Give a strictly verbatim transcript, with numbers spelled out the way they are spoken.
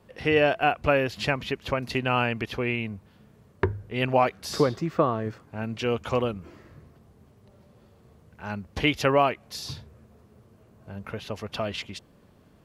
here at Players Championship twenty-nine between Ian White twenty-five and Joe Cullen and Peter Wright and Christoph Ratajski.